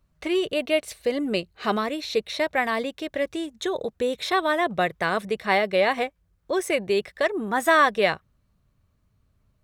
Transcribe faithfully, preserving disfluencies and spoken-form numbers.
Three idiots film में हमारी शिक्षा प्रणाली के प्रति जो उपेक्षा वाला बर्ताव दिखाया गया है, उसे देखकर मज़ा आ गया।